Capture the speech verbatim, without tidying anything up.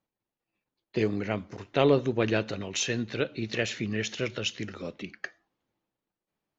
Té un gran portal adovellat en el centre i tres finestres d'estil gòtic.